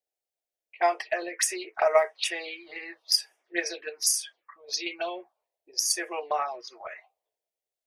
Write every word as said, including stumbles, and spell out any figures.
Count Alexei Arakcheyev's residence, Gruzino, is several miles away.